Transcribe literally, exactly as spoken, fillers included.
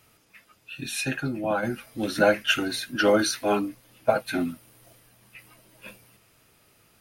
His second wife was actress Joyce Van Patten.